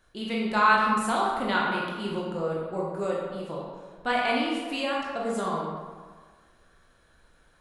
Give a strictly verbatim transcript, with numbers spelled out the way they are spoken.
Even God himself cannot make evil good or good evil by any fiat of his own.